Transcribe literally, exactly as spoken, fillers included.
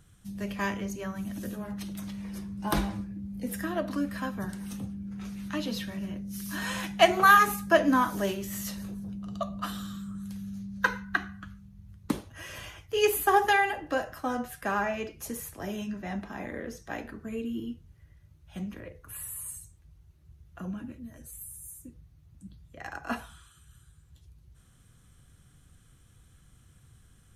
The cat is yelling at the door. Um, it's got a blue cover. I just read it. And last but not least, the Southern Book Club's Guide to Slaying Vampires by Grady Hendrix. Oh my goodness. Yeah.